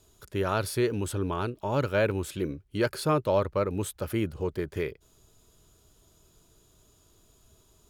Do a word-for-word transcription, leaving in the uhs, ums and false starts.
اختیار سے مسلمان اور غیر مسلم یکساں طور پر مستفید ہوتے تھے۔